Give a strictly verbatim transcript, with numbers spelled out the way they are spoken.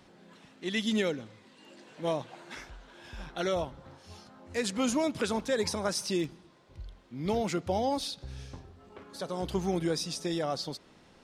et les Guignols. Bon. Alors, ai-je besoin de présenter Alexandre Astier ? Non, je pense. Certains d'entre vous ont dû assister hier à son